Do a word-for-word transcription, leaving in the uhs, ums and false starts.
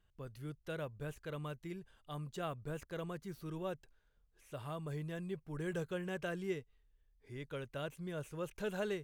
पदव्युत्तर अभ्यासक्रमातील आमच्या अभ्यासक्रमाची सुरुवात सहा महिन्यांनी पुढे ढकलण्यात आलीये हे कळताच मी अस्वस्थ झाले.